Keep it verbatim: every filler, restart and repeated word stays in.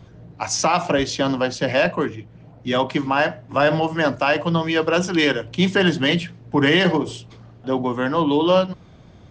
A safra esse ano vai ser recorde e é o que mais vai movimentar a economia brasileira, que infelizmente, por erros do governo Lula,